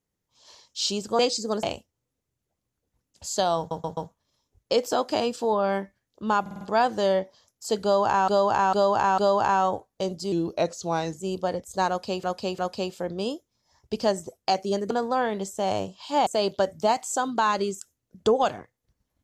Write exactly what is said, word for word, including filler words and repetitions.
She's going to she's going to say. So it's okay for my brother to go out, go out, go out, go out and do X, Y, and Z, but it's not okay, okay, okay for me. Because at the end of the day, I'm going to learn to say, hey, say, but that's somebody's daughter.